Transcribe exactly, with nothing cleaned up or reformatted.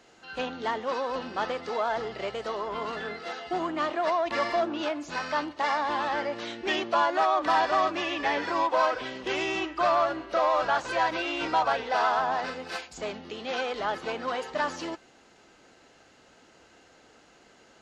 En la loma de tu alrededor, un arroyo comienza a cantar. Mi paloma domina el rubor y con todas se anima a bailar. Centinelas de nuestra ciudad.